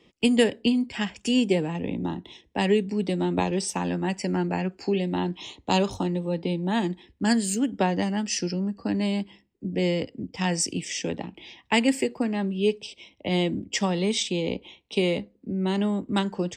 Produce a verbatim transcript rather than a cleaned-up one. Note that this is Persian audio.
این دو این تهدیده برای من، برای بود من، برای سلامت من، برای پول من، برای خانواده من. من زود بدنم شروع میکنه به تضعیف شدن. اگه فکر کنم یک چالشیه که منو من کنترل